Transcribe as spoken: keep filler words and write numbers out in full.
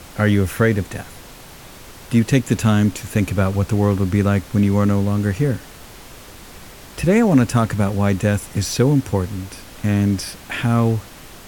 Are you afraid of death? Do you take the time to think about what the world would be like when you are no longer here? Today I want to talk about why death is so important and how